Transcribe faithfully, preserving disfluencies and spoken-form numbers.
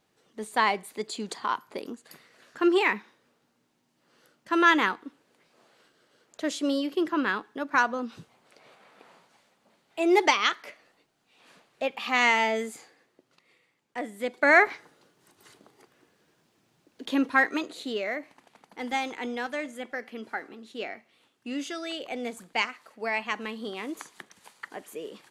besides the two top things. Come here. Come on out. Toshimi, you can come out, no problem. In the back, it has a zipper compartment here, and then another zipper compartment here. Usually in this back where I have my hands, let's see,